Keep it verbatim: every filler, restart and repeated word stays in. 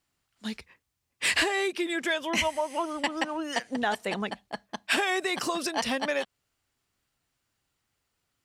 I'm like, hey, can you transfer someone? Nothing. I'm like, hey, they close in ten minutes.